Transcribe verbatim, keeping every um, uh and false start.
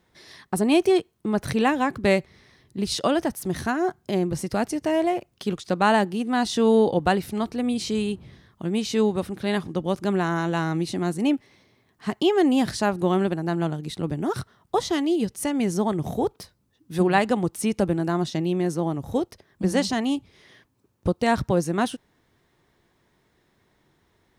אז אני הייתי מתחילה רק בלשאול את עצמך בסיטואציות האלה, כאילו כשאתה בא להגיד משהו, או בא לפנות למישהי, או למישהו, באופן כללי אנחנו מדברות גם למי שמאזינים, האם אני עכשיו גורם לבן אדם לא להרגיש לו בנוח, או שאני יוצא מאזור הנוחות, ואולי גם מוציא את הבן אדם השני מאזור הנוחות, בזה שאני פותח פה איזה משהו,